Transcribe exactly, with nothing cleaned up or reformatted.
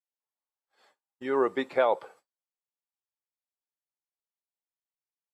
You're a big help.